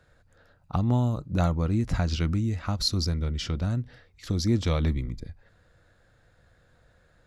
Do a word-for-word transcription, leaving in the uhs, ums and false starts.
اما درباره تجربه حبس و زندانی شدن یک توضیح جالبی میده.